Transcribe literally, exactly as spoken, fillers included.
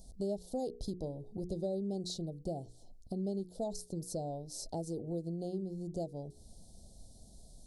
They affright people with the very mention of death, and many cross themselves as it were the name of the devil.